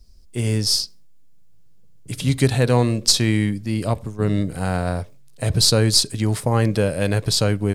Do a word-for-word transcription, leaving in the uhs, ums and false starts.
is if you could head on to the Upper Room uh, episodes, you'll find uh, an episode with